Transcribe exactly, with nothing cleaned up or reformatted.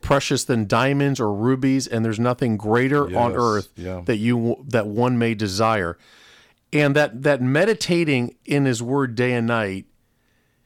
precious than diamonds or rubies, and there's nothing greater yes, on earth yeah. that you that one may desire. And that that meditating in his word day and night